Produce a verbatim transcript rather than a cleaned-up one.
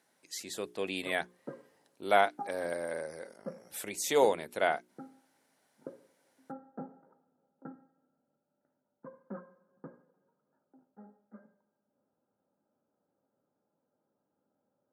si sottolinea la eh, frizione tra